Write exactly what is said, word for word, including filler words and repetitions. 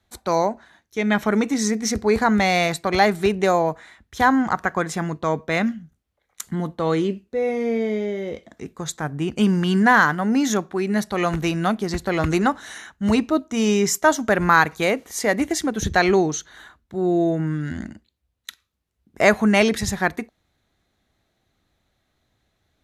αυτό και με αφορμή τη συζήτηση που είχαμε στο live βίντεο, ποια από τα κορίτσια μου το είπε, μου το είπε η Κωνσταντίνα, η Μίνα νομίζω που είναι στο Λονδίνο και ζει στο Λονδίνο, μου είπε ότι στα σούπερ μάρκετ, σε αντίθεση με τους Ιταλούς που έχουν έλλειψη σε χαρτί